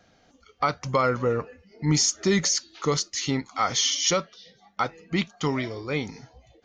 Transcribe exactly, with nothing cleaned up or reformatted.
At Barber, mistakes cost him a shot at victory lane.